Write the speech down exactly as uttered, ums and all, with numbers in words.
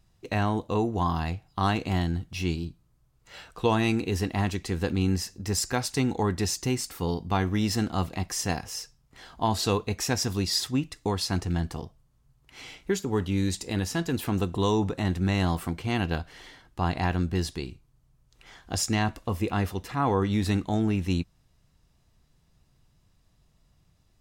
L O Y I N G. Cloying is an adjective that means disgusting or distasteful by reason of excess. Also, excessively sweet or sentimental. Here's the word used in a sentence from the Globe and Mail from Canada by Adam Bisbee. A snap of the Eiffel Tower using only the